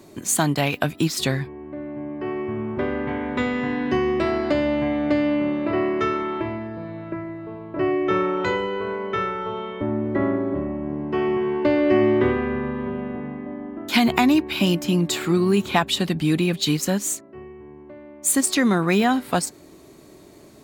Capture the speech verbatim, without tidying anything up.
Sunday of Easter. Can any painting truly capture the beauty of Jesus? Sister Maria